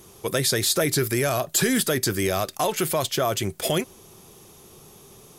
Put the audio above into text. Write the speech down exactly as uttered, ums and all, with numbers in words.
what they say state-of-the-art, two state-of-the-art ultra-fast charging points.